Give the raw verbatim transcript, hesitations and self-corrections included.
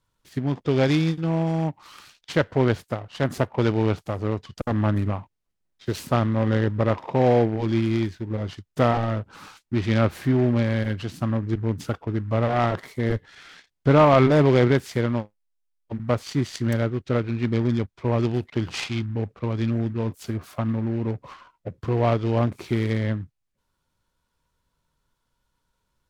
sì, molto carino, c'è povertà, c'è un sacco di povertà, soprattutto a Manilà. Ci stanno le baraccopoli sulla città, vicino al fiume, ci stanno tipo un sacco di baracche, però all'epoca i prezzi erano bassissimi, era tutto raggiungibile, quindi ho provato tutto il cibo, ho provato i noodles che fanno loro, ho provato anche